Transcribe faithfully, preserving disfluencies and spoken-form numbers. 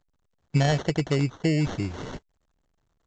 mathematical forces.